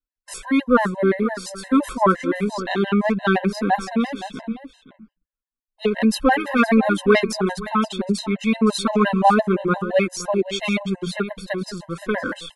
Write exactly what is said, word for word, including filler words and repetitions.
In constraint commanders weights and his conscience, Eugene was sold in one of them when weights and the change in the circumstances of affairs.